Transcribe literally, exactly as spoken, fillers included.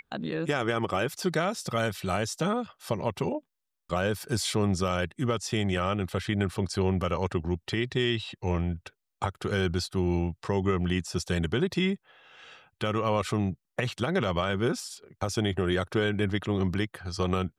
Adios. Ja, wir haben Ralf zu Gast, Ralf Leister von Otto. Ralf ist schon seit über zehn Jahren in verschiedenen Funktionen bei der Otto Group tätig und aktuell bist du Program Lead Sustainability. Da du aber schon echt lange dabei bist, hast du nicht nur die aktuellen Entwicklungen im Blick, sondern